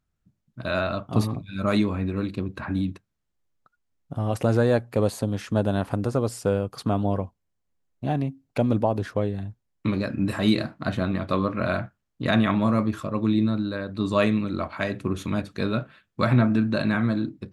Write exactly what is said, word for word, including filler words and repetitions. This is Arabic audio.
آه، قسم اه ري وهيدروليكا بالتحديد. اه اصلا زيك بس مش مدني، انا في هندسة بس آه، قسم عمارة، يعني كمل بعض شوية يعني. بجد دي حقيقة، عشان يعتبر آه، يعني عمارة بيخرجوا لينا الديزاين واللوحات والرسومات وكده، واحنا بنبدأ نعمل